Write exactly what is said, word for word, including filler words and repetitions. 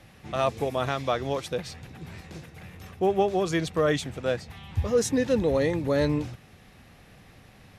I have brought my handbag and watch this. What, what was the inspiration for this? Well, isn't it annoying when